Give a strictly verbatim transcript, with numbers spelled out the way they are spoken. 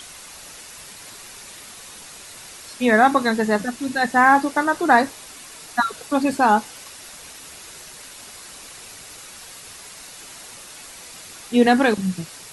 Sí, ¿verdad? Porque aunque sea esa fruta, esa azúcar natural, está procesada. Y una pregunta.